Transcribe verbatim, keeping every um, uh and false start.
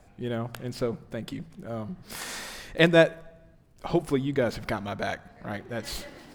you know, and so thank you. Um, and that hopefully you guys have got my back, right? That's